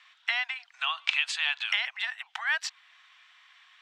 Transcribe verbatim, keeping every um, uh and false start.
Andy? No, can't say I do. Uh, Brett?